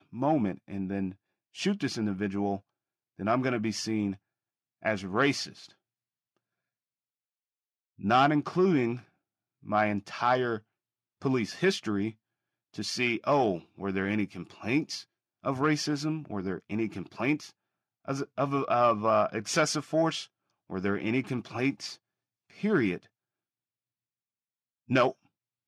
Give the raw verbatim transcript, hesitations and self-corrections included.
moment and then shoot this individual, then I'm going to be seen as racist. Not including my entire police history to see, oh, were there any complaints of racism? Were there any complaints of, of, of uh, excessive force? Were there any complaints? Period. No,